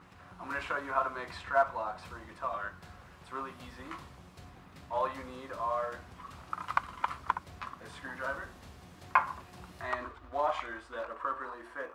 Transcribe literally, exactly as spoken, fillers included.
I'm going to show you how to make strap locks for your guitar. It's really easy. All you need are a screwdriver and washers that appropriately fit